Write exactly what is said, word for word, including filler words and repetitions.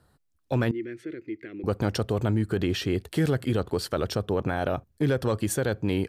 Amennyiben szeretnéd támogatni a csatorna működését, kérlek iratkozz fel a csatornára, illetve aki szeretné,